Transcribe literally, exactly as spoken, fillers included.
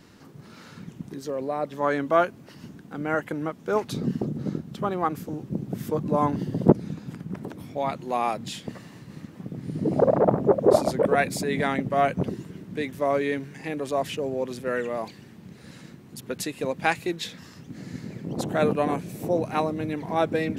These are a large volume boat, American built, twenty-one foot long, quite large. This is a great seagoing boat, big volume, handles offshore waters very well. This particular package is cradled on a full aluminium I-beam